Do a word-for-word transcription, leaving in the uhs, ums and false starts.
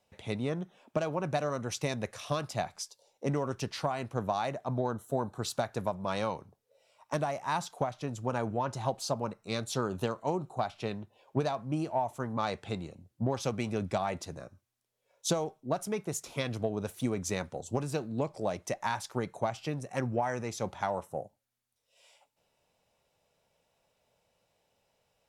opinion, but I want to better understand the context in order to try and provide a more informed perspective of my own. And I ask questions when I want to help someone answer their own question without me offering my opinion, more so being a guide to them. So let's make this tangible with a few examples. What does it look like to ask great questions, and why are they so powerful?